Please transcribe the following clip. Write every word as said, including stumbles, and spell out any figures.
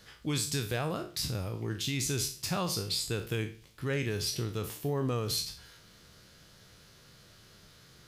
was developed, uh, where Jesus tells us that the greatest or the foremost